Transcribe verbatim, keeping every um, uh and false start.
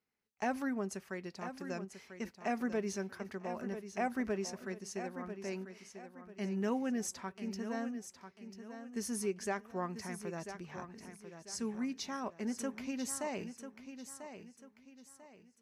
Everyone's afraid to talk Everyone's to them if everybody's them. uncomfortable if everybody's and if everybody's afraid to say the wrong thing and no one is talking to them, this is the exact wrong time for that to be happening. So reach out, and it's okay to say. It's okay to say.